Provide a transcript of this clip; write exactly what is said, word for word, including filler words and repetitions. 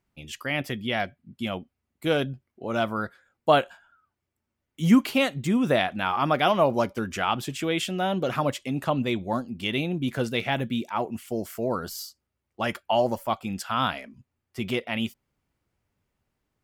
change. Granted, yeah, you know, good, whatever, but you can't do that now. I'm like, I don't know, like their job situation then, but how much income they weren't getting because they had to be out in full force like all the fucking time to get anything.